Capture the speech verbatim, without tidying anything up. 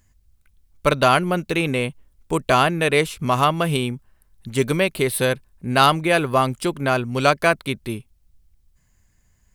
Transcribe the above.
ਪ੍ਰਧਾਨ ਮੰਤਰੀ ਨੇ ਭੂਟਾਨ ਨਰੇਸ਼ ਮਹਾਮਹਿਮ ਜਿਗਮੇ ਖੇਸਰ ਨਾਮਗਯਾਲ ਵਾਂਗਚੁਕ ਨਾਲ ਮੁਲਾਕਾਤ ਕੀਤੀ